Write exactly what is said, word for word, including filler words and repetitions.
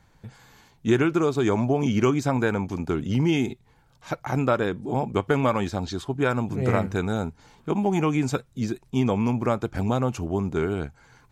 예를 들어서 연봉이 일억 이상 되는 분들 이미 한 달에 뭐 몇백만 원 이상씩 소비하는 분들한테는 네. 연봉 일억이 넘는 분한테 백만 원 줘본들